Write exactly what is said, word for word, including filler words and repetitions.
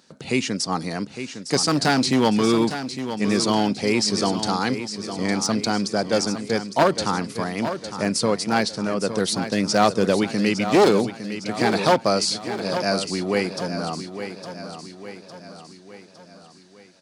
patience on him, because sometimes he will move in his own pace, his own time, and sometimes that doesn't fit our time frame. And so it's nice to know that there's some things out there that we can maybe do to kind of help us as we wait and um,